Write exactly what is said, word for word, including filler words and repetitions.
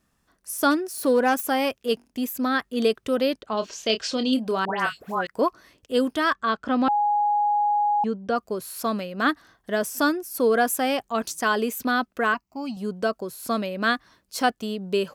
सन् सोह्र सय एकतिसमा इलेक्टोरेट अफ सेक्सोनीद्वारा भएको एउटा आक्रमणकारी युद्धको समयमा र सन् सोह्र सय अठचालिसमा प्रागको युद्धको समयमा क्षति बेहोर्यो।